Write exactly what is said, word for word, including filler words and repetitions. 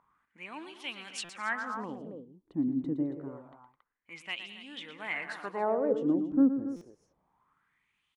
The only thing that surprises me, turn into their god, is that you use your legs for their original purpose.